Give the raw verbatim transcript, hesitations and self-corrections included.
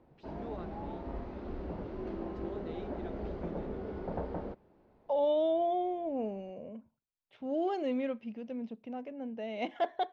비교하는 애인. 전 애인이랑 비교되는. 오, 좋은 의미로 비교되면 좋긴 하겠는데.